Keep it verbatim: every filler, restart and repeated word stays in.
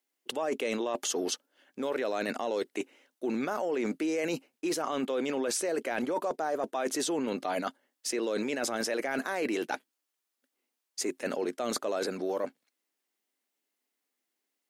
Vaikein lapsuus, norjalainen aloitti. Kun mä olin pieni, isä antoi minulle selkään joka päivä paitsi sunnuntaina. Silloin minä sain selkään äidiltä. Sitten oli tanskalaisen vuoro.